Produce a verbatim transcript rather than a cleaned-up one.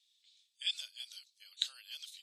and the and the you know, current and the future.